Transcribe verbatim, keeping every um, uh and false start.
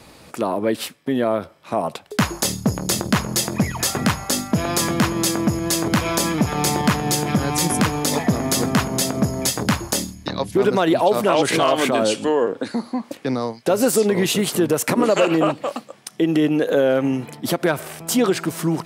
Klar, aber ich bin ja hart. Ich würde mal die Aufnahme scharf schalten. Genau. Das ist so eine Geschichte, das kann man aber in den, in den ähm, ich habe ja tierisch geflucht